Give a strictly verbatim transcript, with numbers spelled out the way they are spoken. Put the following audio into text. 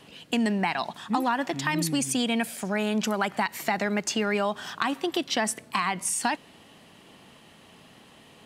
in the metal. Mm. A lot of the times mm. we see it in a fringe or like that feather material. I think it just adds such